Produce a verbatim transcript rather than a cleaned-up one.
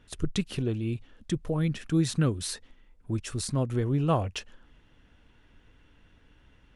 particularly to point to his nose, which was not very large.